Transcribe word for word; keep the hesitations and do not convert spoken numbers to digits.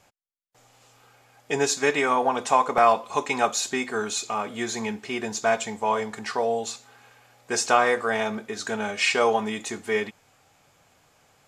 In this video I want to talk about hooking up speakers uh, using impedance matching volume controls. This diagram is going to show on the YouTube video.